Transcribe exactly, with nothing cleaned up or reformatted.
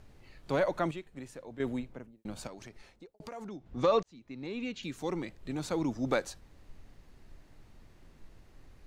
To je okamžik, kdy se objevují první dinosauři. Ti opravdu velcí, ty největší formy dinosaurů vůbec,